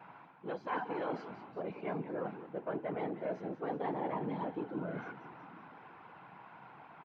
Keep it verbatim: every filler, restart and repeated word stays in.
Los áfidos, por ejemplo, frecuentemente se encuentran a grandes altitudes.